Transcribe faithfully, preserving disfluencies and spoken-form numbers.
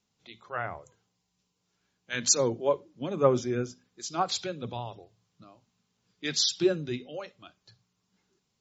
empty crowd. And so what one of those is, it's not spin the bottle. No. It's spin the ointment.